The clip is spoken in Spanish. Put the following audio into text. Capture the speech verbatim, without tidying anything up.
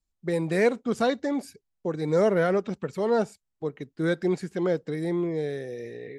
vender tus ítems por dinero real a otras personas, porque tú ya tienes un sistema de trading eh,